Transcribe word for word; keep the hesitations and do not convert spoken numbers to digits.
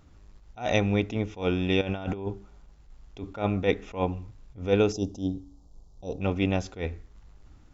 I am waiting for Leonardo to come back from Velocity at Novena Square